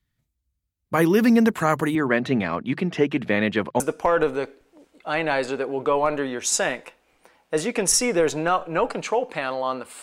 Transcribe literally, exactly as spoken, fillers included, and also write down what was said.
By living in the property you're renting out, you can take advantage of the part of the ionizer that will go under your sink. As you can see, there's no, no control panel on the